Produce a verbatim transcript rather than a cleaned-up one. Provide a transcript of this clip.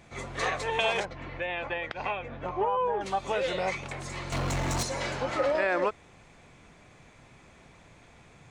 Damn, thanks, dog. No problem, man. My pleasure, man. Damn, look.